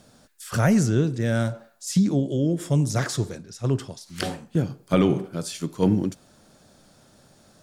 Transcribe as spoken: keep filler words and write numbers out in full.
Freise, der C O O von Saxovent ist. Hallo Thorsten. Moin. Ja, hallo, herzlich willkommen und